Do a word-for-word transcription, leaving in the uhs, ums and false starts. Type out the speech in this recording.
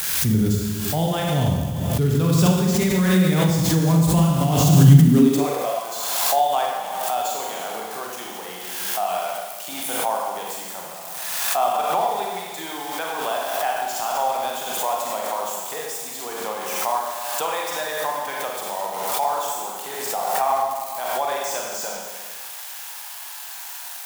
into this all night long. There's no Celtics game or anything else. It's your one spot in Boston where you can really talk about this all night long. Uh, so again, I would encourage you to wait. Uh, Keith and Hart will get to you coming up. Uh, but normally we do Never Let at this time. I want to mention it's brought to you by Cars for Kids. Easy way to donate your car. Donate today, car will be picked up tomorrow. Go to cars for kids dot com at one eight seven seven.